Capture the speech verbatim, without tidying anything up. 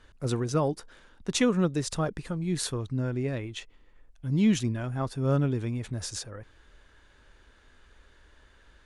As a result, the children of this type become useful at an early age, and usually know how to earn a living if necessary.